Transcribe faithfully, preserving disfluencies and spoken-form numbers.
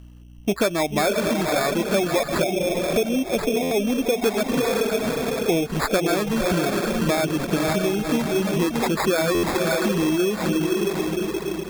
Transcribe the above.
O canal mais utilizado é o WhatsApp. Também essa não é a única alternativa. Outros canais incluem vários conhecimentos, redes sociais, e-mails.